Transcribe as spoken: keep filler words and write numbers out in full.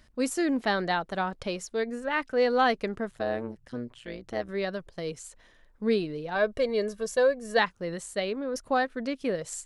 We soon found out that our tastes were exactly alike in preferring the country to every other place. Really, our opinions were so exactly the same it was quite ridiculous.